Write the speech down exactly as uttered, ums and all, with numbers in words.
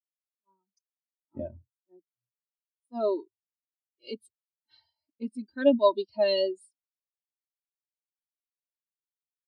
Yeah. So it's it's incredible because